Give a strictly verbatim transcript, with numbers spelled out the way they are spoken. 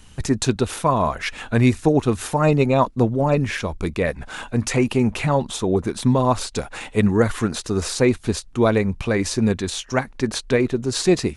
to Defarge, and he thought of finding out the wine shop again and taking counsel with its master in reference to the safest dwelling place in the distracted state of the city.